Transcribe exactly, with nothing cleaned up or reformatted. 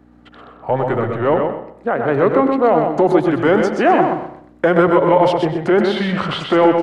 Hanneke, dankjewel. Ja, jij ook dankjewel. Tof dat je er bent. Ja. En we hebben als intentie gesteld